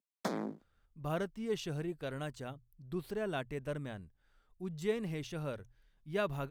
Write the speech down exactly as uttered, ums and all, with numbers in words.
भारतीय शहरीकरणाच्या दुसऱ्या लाटेदरम्यान उज्जैन हे शहर या भागातील